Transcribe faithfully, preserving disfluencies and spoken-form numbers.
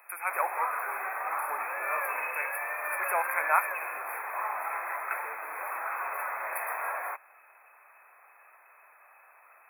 Das hat ja auch Autochronik, ne? Und das wird ja auch kein Nachteil.